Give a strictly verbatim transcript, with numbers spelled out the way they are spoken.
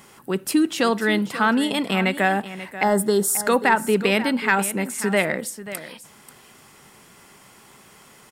with two children, two children Tommy and Tommy Annika, and Annika, as they scope as they out the abandoned, house, the abandoned next, house to next to theirs.